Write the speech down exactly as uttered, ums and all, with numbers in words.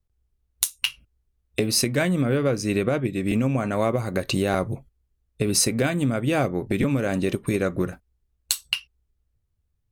Ebisigaanyima by'abazaire babiri biine omwana waabo hagati yaabo. Ebisigaanyima byabo biri omu rangi erikwiragura.